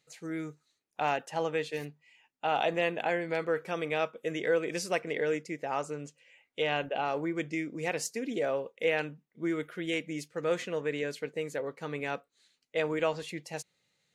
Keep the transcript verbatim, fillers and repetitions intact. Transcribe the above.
through uh, television. Uh, and then I remember coming up in the early, this was like in the early two thousands, and uh, we would do, we had a studio and we would create these promotional videos for things that were coming up. And we'd also shoot test